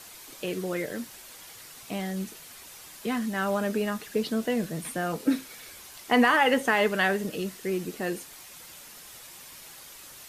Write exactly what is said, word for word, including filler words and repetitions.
a lawyer. And yeah, now I want to be an occupational therapist. So, and that I decided when I was in eighth grade, because